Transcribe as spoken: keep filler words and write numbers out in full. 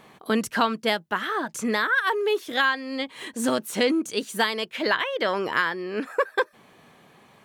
Und kommt der Bart nah an mich ran, so zünd ich seine Kleidung an.